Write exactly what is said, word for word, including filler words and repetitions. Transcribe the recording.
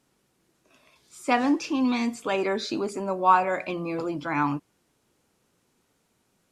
Seventeen minutes later she was in the water and nearly drowned.